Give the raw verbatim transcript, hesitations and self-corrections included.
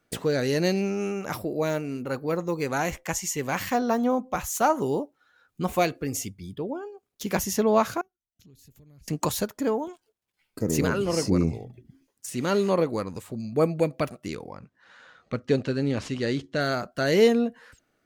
juega bien en... Juan, recuerdo que va, casi se baja el año pasado. ¿No fue al Principito, weón? Que casi se lo baja. cinco sets, creo, weón. Si mal no sí. recuerdo. Si mal no recuerdo. Fue un buen, buen partido, weón. Partido entretenido. Así que ahí está, está él.